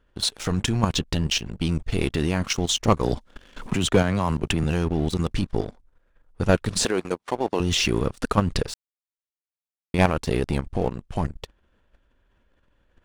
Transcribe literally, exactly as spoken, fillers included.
from too much attention being paid to the actual struggle which was going on between the nobles and the people, without considering the probable issue of the contest, the reality of the important point.